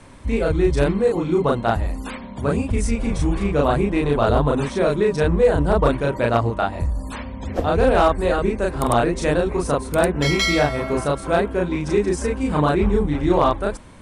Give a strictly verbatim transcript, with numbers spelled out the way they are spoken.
व्यक्ति अगले जन्म में उल्लू बनता है, वहीं किसी की झूठी गवाही देने वाला मनुष्य अगले जन्म में अंधा बनकर पैदा होता है। अगर आपने अभी तक हमारे चैनल को सब्सक्राइब नहीं किया है तो सब्सक्राइब कर लीजिए, जिससे कि हमारी न्यू वीडियो आप तक